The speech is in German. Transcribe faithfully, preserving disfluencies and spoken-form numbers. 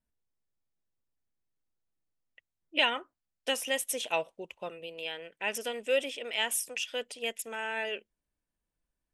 Ja, das lässt sich auch gut kombinieren. Also, dann würde ich im ersten Schritt jetzt mal